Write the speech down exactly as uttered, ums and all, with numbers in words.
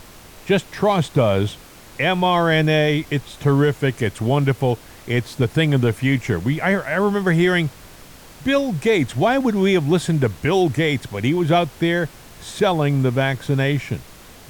Just trust us. mRNA, it's terrific. It's wonderful. It's the thing of the future. We, I, I remember hearing Bill Gates. Why would we have listened to Bill Gates? But he was out there selling the vaccination.